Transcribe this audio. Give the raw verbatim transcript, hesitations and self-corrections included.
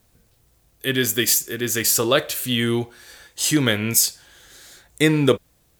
it is the it is a select few humans in the